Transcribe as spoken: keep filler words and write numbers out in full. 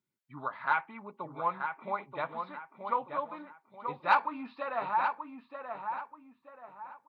You were happy with the one point deficit, Joe Philbin? Is that what you said at half? Is that what you said at half?